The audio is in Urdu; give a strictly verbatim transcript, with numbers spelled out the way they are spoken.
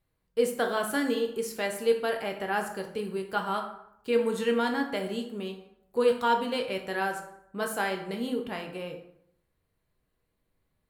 استغاثہ نے اس فیصلے پر اعتراض کرتے ہوئے کہا کہ مجرمانہ تحریک میں کوئی قابل اعتراض مسائل نہیں اٹھائے گئے۔